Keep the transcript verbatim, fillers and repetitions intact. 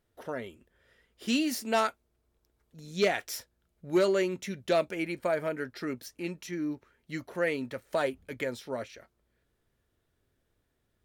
crane. He's not yet willing to dump eighty-five hundred troops into Ukraine to fight against Russia.